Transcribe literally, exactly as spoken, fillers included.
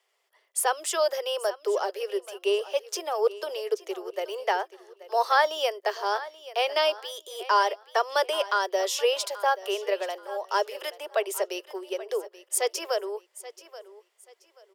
ಸಂಶೋಧನೆ ಮತ್ತು ಅಭಿವೃದ್ಧಿಗೆ ಹೆಚ್ಚಿನ ಒತ್ತು ನೀಡುತ್ತಿರುವುದರಿಂದ ಮೊಹಾಲಿಯಂತಹ ಎನ್ಐಪಿಇಆರ್ ತಮ್ಮದೇ ಆದ ಶ್ರೇಷ್ಠತಾ ಕೇಂದ್ರಗಳನ್ನು ಅಭಿವೃದ್ಧಿಪಡಿಸಬೇಕು ಎಂದು ಸಚಿವರು